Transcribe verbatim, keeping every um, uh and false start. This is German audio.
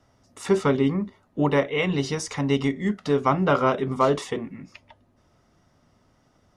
Pfifferling oder Ähnliches kann der geübte Wanderer im Wald finden.